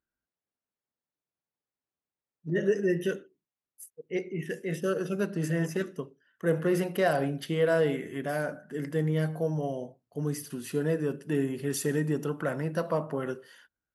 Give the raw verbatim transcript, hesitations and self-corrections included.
De, de- de hecho, e- eso, eso eso que tú dices es cierto. Por ejemplo, dicen que Da Vinci era de, era, él tenía como, como instrucciones de, ot- de seres de otro planeta para poder